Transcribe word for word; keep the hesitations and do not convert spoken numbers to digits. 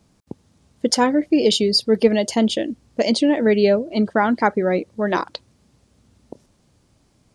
Photography issues were given attention, but Internet radio and Crown copyright were not.